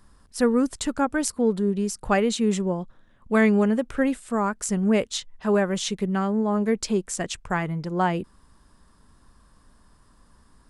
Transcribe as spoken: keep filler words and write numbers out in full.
So Ruth took up her school duties quite as usual, wearing one of the pretty frocks in which, however, she could no longer take such pride and delight.